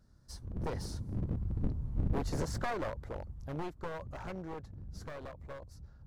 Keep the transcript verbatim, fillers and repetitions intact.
this, which is a Skylark plot, and we've got a hundred Skylark plots